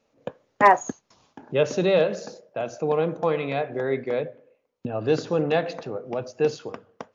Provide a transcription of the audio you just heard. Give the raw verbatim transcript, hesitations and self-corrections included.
Yes. Yes, it is. That's the one I'm pointing at. Very good. Now this one next to it, what's this one?